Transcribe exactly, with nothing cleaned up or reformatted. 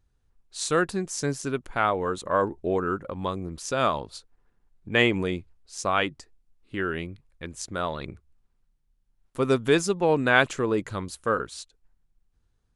Certain sensitive powers are ordered among themselves, namely sight, hearing, and smelling. For the visible naturally comes first.